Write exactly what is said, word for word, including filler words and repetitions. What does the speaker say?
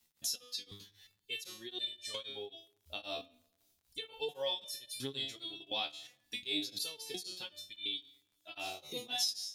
myself to. It's a really enjoyable, um, you know, overall, it's, it's really enjoyable to watch. The games themselves can sometimes be uh, less